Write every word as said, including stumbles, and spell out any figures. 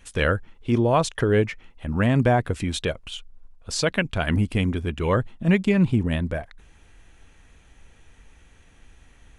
There, he lost courage and ran back a few steps. A second time he came to the door, and again he ran back.